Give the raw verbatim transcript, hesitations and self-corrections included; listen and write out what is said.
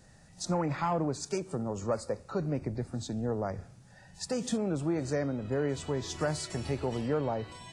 It's knowing how to escape from those ruts that could make a difference in your life. Stay tuned as we examine the various ways stress can take over your life